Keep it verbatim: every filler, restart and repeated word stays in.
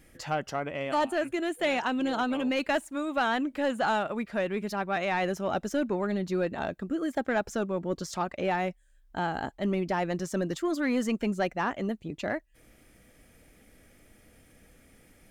Try, try to A I. That's what I was gonna say. I'm gonna I'm gonna make us move on because uh we could we could talk about A I this whole episode, but we're gonna do a, a completely separate episode where we'll just talk A I uh and maybe dive into some of the tools we're using, things like that in the future.